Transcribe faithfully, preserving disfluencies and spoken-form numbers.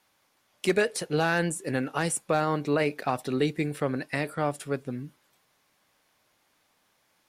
Gibbet lands in an ice-bound lake after leaping from an aircraft with them.